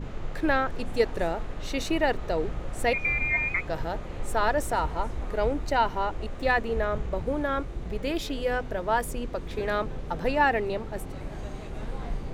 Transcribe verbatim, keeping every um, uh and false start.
ख्ना इत्यत्र शिशिरर्तौ सैकः, सारसाः, क्रौञ्चाः इत्यादीनां बहूनां विदेशीय प्रवासी पक्षिणाम् अभयारण्यम् अस्ति।